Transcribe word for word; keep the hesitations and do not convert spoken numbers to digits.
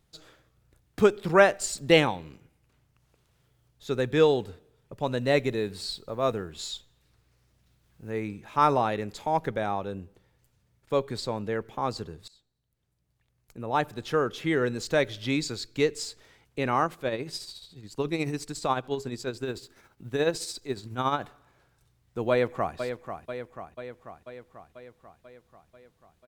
put threats down. So they build upon the negatives of others. They highlight and talk about and focus on their positives. In the life of the church here in this text, Jesus gets in our face. He's looking at his disciples and he says this, this is not the way of Christ. Way of Christ. Way of Christ. Way of Christ. Way of Christ. Way of Christ. Way of Christ. Way of Christ.